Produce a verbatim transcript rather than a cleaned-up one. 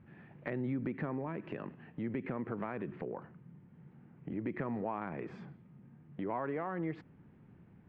and you become like him. You become provided for. You become wise. You already are in your